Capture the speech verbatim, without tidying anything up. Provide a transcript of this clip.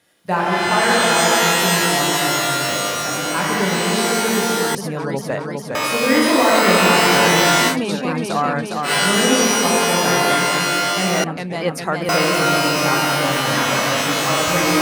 that requires a little bit. So there is a lot of main things are and then it's hard to